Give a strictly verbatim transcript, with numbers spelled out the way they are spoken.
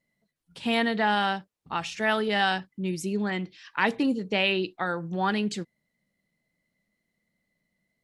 Canada, Australia, New Zealand. I think that they are wanting to